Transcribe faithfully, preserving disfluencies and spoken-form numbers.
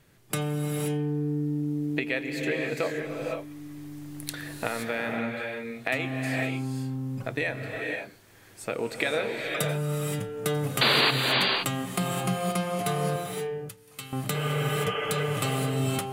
Big Eddie string at the top, and then eight at the end. So all together.